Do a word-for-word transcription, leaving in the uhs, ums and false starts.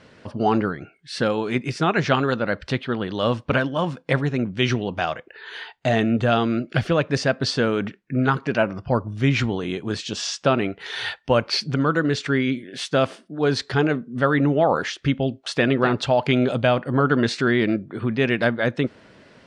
of wandering. So it, it's not a genre that I particularly love, but I love everything visual about it. And um, I feel like this episode knocked it out of the park visually. It was just stunning. But the murder mystery stuff was kind of very noirish. People standing around talking about a murder mystery and who did it. I, I think